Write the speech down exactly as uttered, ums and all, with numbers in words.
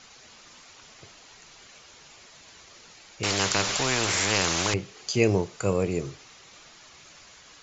и на какую же мы тему говорим